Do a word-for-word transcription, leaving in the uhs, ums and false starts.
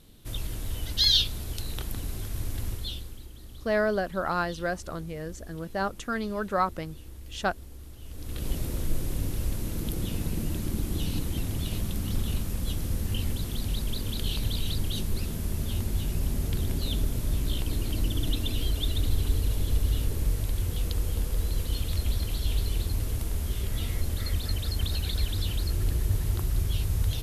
Clara let her eyes rest on his, and without turning or dropping, shut.